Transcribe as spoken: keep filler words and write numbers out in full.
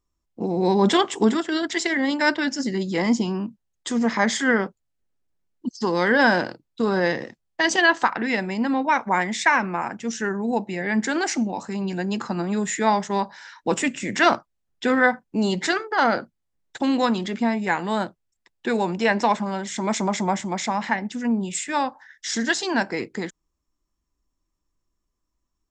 我我我就我就觉得这些人应该对自己的言行就是还是负责任，对。但现在法律也没那么完完善嘛，就是如果别人真的是抹黑你了，你可能又需要说我去举证，就是你真的通过你这篇言论对我们店造成了什么什么什么什么伤害，就是你需要实质性的给给